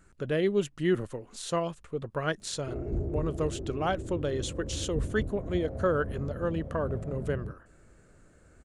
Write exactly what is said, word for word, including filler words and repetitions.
The day was beautiful, soft with a bright sun, one of those delightful days which so frequently occur in the early part of November.